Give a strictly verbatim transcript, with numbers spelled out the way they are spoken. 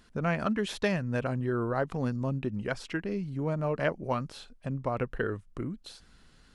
Then I understand that on your arrival in London yesterday, you went out at once and bought a pair of boots?